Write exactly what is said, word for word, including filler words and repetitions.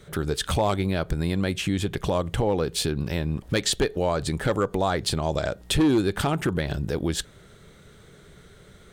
that's clogging up, and the inmates use it to clog toilets and, and make spit wads and cover up lights and all that. Two, the contraband that was